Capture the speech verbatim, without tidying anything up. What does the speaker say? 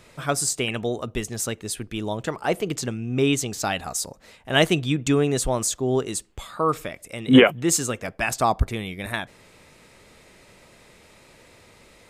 how sustainable a business like this would be long-term. I think it's an amazing side hustle. And I think you doing this while in school is perfect. And yeah. this is like the best opportunity you're going to have.